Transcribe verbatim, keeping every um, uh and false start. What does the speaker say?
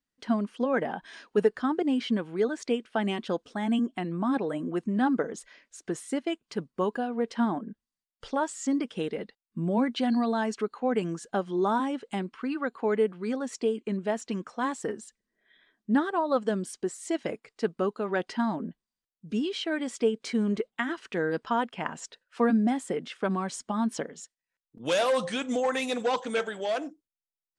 Tone Florida with a combination of real estate financial planning and modeling with numbers specific to Boca Raton, plus syndicated, more generalized recordings of live and pre-recorded real estate investing classes, not all of them specific to Boca Raton. Be sure to stay tuned after the podcast for a message from our sponsors. Well, good morning and welcome, everyone.